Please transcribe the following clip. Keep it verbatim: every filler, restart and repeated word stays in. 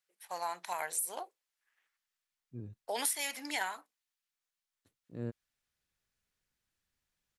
falan tarzı. Evet. Onu sevdim ya. Ee,